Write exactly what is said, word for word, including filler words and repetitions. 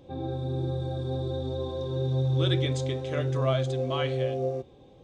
Litigants get characterized in my head